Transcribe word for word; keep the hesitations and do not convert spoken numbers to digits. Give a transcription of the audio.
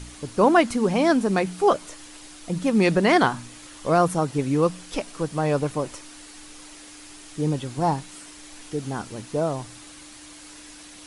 Let go my two hands and my foot, and give me a banana, or else I'll give you a kick with my other foot. The image of wax did not let go.